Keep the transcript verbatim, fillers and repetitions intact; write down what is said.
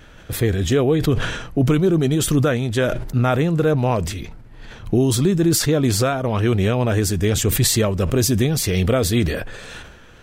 Feira, dia oito, o primeiro-ministro da Índia, Narendra Modi. Os líderes realizaram a reunião na residência oficial da presidência, em Brasília.